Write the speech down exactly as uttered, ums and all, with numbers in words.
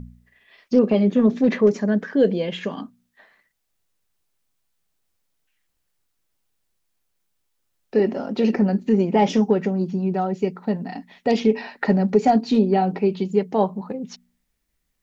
就我感觉这种复仇桥段特别爽。对的，就是可能自己在生活中已经遇到一些困难，但是可能不像剧一样可以直接报复回去。